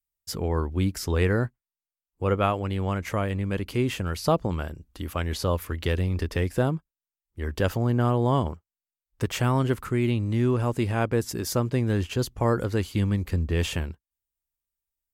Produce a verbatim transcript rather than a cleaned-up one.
or weeks later? What about when you want to try a new medication or supplement? Do you find yourself forgetting to take them? You're definitely not alone. The challenge of creating new healthy habits is something that is just part of the human condition.